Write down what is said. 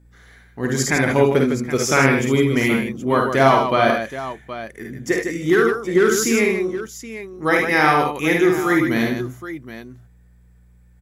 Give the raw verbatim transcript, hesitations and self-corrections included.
We're just kind of hoping the signage we've made worked out, but you're you're seeing right now Andrew Friedman